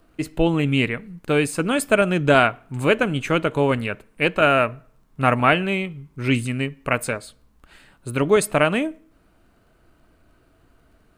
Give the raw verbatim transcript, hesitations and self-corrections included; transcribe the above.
в полной мере. То есть, с одной стороны, да, в этом ничего такого нет. Это нормальный жизненный процесс. С другой стороны,